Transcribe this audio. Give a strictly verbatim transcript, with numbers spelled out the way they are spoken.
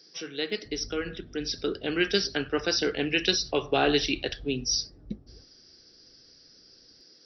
Doctor Leggett is currently Principal Emeritus and Professor Emeritus of Biology at Queen's.